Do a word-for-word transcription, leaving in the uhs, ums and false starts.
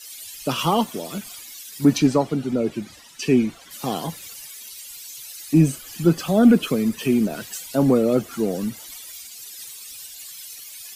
The half-life, which is often denoted T half, is the time between T max and where I've drawn